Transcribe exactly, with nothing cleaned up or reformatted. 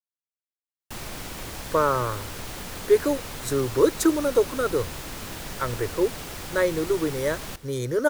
बा बेखौ जोबोद सोमोनांथाव खोनादों। आं बेखौ नायनो लुबैनाया नेनोनो